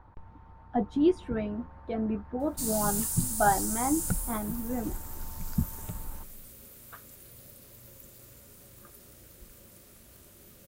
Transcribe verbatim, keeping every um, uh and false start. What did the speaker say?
A G-string can be both worn by men and women.